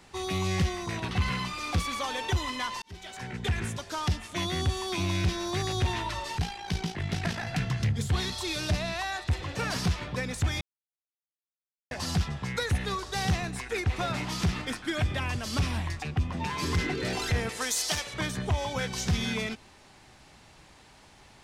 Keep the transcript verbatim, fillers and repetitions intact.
This is all you do now. You just dance the kung fu. You sway to your left, then you sway. This new dance, people, is pure dynamite. Every step is poetry and